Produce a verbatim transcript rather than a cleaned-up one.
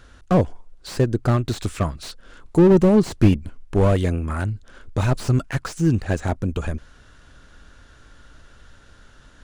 "Oh," said the Countess de France, "go with all speed. Poor young man, perhaps some accident has happened to him."